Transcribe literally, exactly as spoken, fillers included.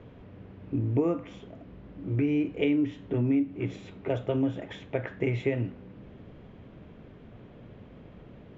Burt's Bee aims to meet its customers' expectations.